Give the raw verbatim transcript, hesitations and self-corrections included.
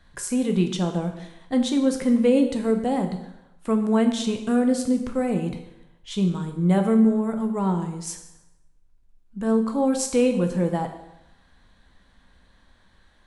succeeded each other, and she was conveyed to her bed, from whence she earnestly prayed she might never more arise. Belcour stayed with her that